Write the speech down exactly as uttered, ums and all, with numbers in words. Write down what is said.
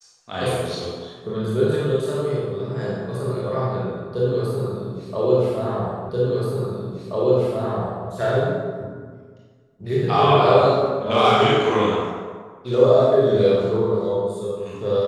ايوه بالظبط. فبالنسبة لي ذكريات ثانوي كلها يعني مثلا عبارة عن الترم مثلا الأول بتاع الترم مثلا الأول بتاع ثانوي. جيت الترم اه الأول. اللي هو اه قبل الكورونا. اللي هو قبل الكورونا اه بالظبط. مم.